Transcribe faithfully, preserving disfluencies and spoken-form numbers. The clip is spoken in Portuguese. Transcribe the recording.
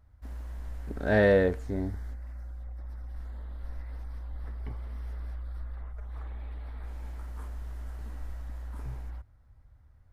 É, que.